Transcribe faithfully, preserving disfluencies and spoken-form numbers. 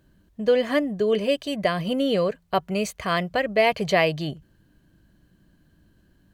दुल्हन दूल्हे की दाहिनी ओर अपने स्थान पर बैठ जाएगी।